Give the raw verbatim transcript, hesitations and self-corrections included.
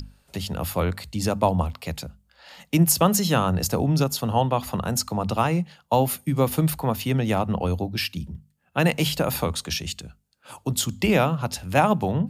Erfolg dieser Baumarktkette. In zwanzig Jahren ist der Umsatz von Hornbach von eins Komma drei auf über fünf Komma vier Milliarden Euro gestiegen. Eine echte Erfolgsgeschichte. Und zu der hat Werbung